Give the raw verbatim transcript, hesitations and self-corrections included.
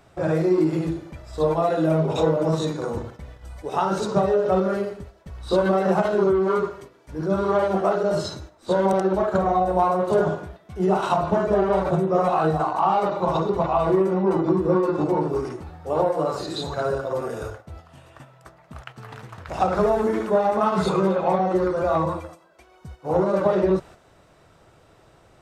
ay leeyihiin Soomaaliland wuxuu lama sii karo waxaan isku kala qalmay Soomaali hadalweeyo midnimada muqaddas Soomaali makana maarato iyo xabada waa ku garaacay caalamku haduu caawiyo inuu dowladda ku ogolayay walaaladaas isku kala qalmay حكروني وما مسؤول عادي ولا هو بايد